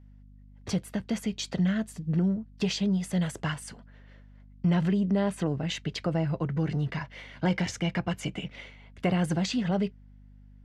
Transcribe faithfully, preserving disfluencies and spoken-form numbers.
Představte si čtrnáct dnů těšení se na spásu. Navlídná slova špičkového odborníka, lékařské kapacity, která z vaší hlavy